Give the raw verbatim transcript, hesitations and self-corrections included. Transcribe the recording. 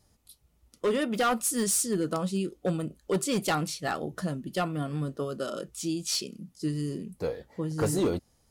我觉得比较自私的东西，我们我自己讲起来，我可能比较没有那么多的激情，就是对，或是可是有